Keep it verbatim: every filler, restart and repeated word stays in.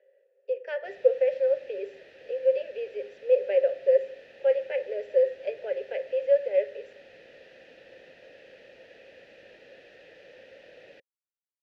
It covers professional fees, including visits made by doctors, qualified nurses, and qualified physiotherapists.